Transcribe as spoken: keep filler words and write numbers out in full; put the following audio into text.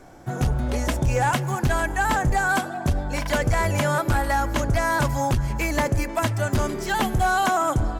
Riziki yangu ndondo, lichojaliwa malavu davu, ila kipato ndo mchongo.